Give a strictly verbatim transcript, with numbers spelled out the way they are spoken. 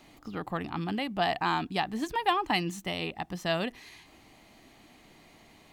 because we're recording on Monday. But um, yeah, this is my Valentine's Day episode.